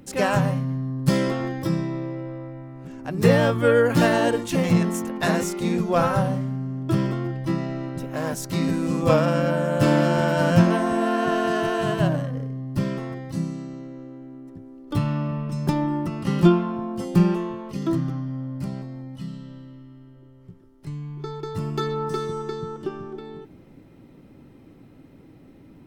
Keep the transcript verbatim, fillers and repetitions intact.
sky. I never had a chance to ask you why, to ask you why.